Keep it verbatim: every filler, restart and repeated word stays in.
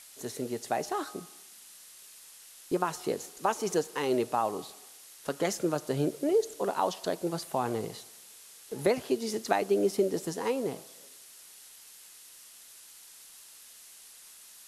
Das sind hier zwei Sachen. Ja, was jetzt? Was ist das eine, Paulus? Vergessen, was da hinten ist oder ausstrecken, was vorne ist? Welche dieser zwei Dinge sind es das eine?